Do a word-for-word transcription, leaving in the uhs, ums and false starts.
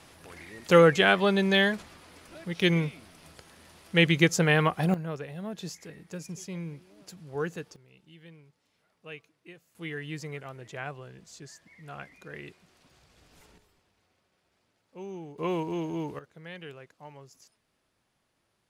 Throw a javelin in there. We can maybe get some ammo. I don't know. The ammo just it doesn't seem worth it to me. Even like if we are using it on the javelin, it's just not great. Ooh, ooh, ooh, ooh. Our commander like almost